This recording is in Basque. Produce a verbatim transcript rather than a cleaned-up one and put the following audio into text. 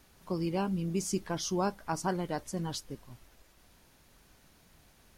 Dira minbizi kasuak azaleratzen hasteko.